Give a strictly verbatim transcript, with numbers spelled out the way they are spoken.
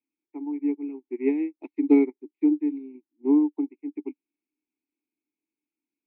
Estamos hoy día con las autoridades haciendo la recepción del nuevo contingente policial.